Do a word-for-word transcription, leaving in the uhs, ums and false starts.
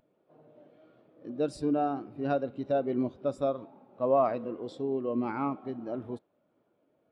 درسنا في هذا الكتاب المختصر قواعد الأصول ومعاقد الفصول.